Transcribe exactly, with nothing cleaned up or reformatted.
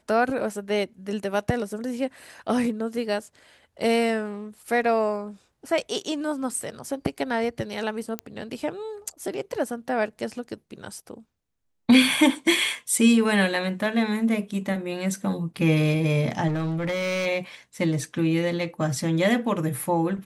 actor, o sea, de, del debate de los hombres, dije, ay, no digas. Em, pero, o sea, y, y no, no sé, no sentí que nadie tenía la misma opinión. Dije, "Mm, sería interesante ver qué es lo que opinas tú". Sí, bueno, lamentablemente aquí también es como que al hombre se le excluye de la ecuación ya de por default,